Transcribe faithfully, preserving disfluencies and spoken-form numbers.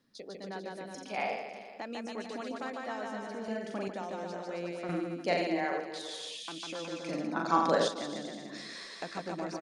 with another fifty K. That means we're twenty-five thousand three hundred twenty dollars away from getting there, which I'm sure we can accomplish in a couple more